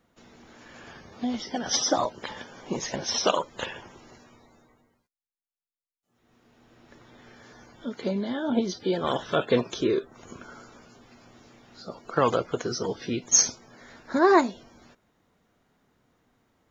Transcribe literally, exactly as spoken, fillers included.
And he's gonna sulk. He's gonna sulk. Okay, now he's being all fucking cute. So curled up with his little feet. Hi!